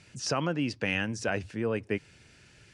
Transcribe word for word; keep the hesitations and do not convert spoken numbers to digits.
some of these bands, I feel like they